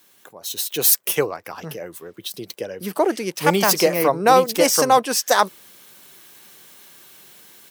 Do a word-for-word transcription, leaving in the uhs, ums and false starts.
Come on, just just kill that guy. Get over it. We just need to get over it. You've got to do your tap dancing. From, no, listen, from... I'll just stab.